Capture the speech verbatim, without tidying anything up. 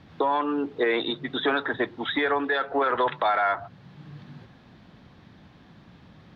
son eh, instituciones que se pusieron de acuerdo para